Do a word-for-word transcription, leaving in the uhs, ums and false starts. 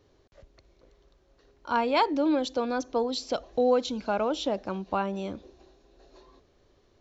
а я думаю что у нас получится очень хорошая компания